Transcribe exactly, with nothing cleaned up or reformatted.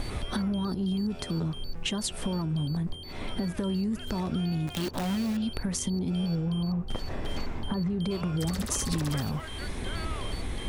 I want you to look, just for a moment, as though you thought me the only person in the world, as you did once, you know.